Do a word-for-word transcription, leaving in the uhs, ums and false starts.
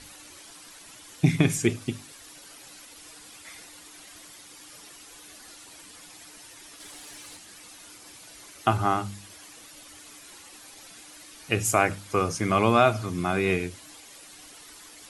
Sí. Ajá. Exacto. Si no lo das, pues nadie.